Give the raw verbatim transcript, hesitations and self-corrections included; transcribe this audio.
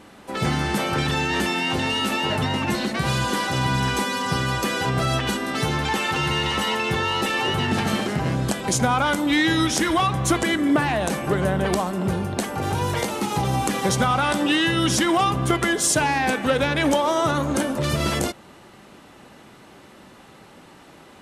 It's not unusual to be mad with anyone. It's not unusual to be sad with anyone.